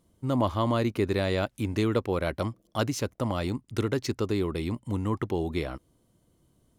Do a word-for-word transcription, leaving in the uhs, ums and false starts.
എന്ന മഹാമാരിക്കെതിരായ ഇന്ത്യയുടെ പോരാട്ടം അതിശക്തമായും ദൃഢചിത്തതയോടെയും മുന്നോട്ട് പോവുകയാണ്.